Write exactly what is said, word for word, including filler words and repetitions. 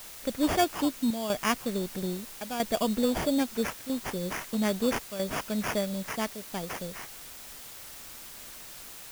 Could we shall speak more accurately about the oblation of these creatures in our discourse concerning sacrifices.